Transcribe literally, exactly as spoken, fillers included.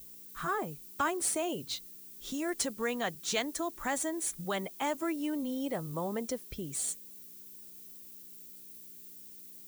Hi, I'm Sage, here to bring a gentle presence whenever you need a moment of peace.